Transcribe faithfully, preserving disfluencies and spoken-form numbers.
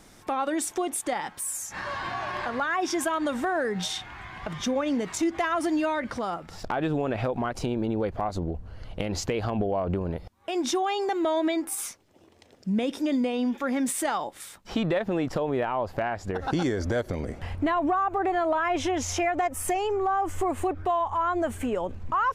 father's footsteps. Elijah's on the verge of joining the two thousand yard club. I just want to help my team any way possible and stay humble while doing it. Enjoying the moment, making a name for himself. He definitely told me that I was faster. He is, definitely. Now, Robert and Elijah share that same love for football on the field. Off